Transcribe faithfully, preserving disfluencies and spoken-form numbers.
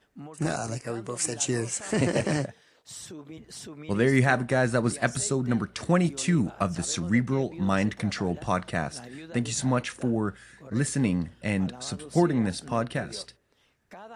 No, I like how we both said cheers. Well, there you have it, guys. That was episode number twenty-two of the Cerebral Mind Control podcast. Thank you so much for listening and supporting this podcast.